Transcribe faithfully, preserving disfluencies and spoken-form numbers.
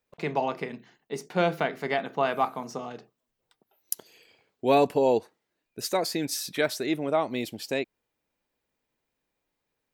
fucking bollocking is perfect for getting a player back on side. Well, Paul, the stats seem to suggest that even without Me's mistake,